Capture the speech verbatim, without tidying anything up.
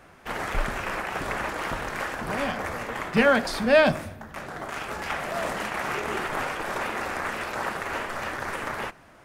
Yeah. Derek Smith.